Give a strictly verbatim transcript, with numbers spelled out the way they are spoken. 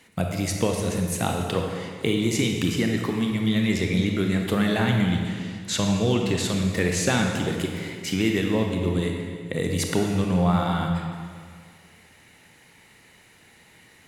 ma di risposta senz'altro, e gli esempi sia nel Convegno Milanese che nel libro di Antonella Agnoli sono molti e sono interessanti, perché si vede luoghi dove eh, rispondono a